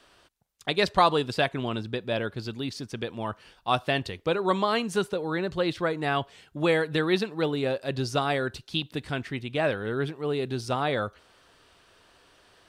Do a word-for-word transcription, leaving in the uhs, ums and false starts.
I guess probably the second one is a bit better because at least it's a bit more authentic. But it reminds us that we're in a place right now where there isn't really a, a desire to keep the country together. There isn't really a desire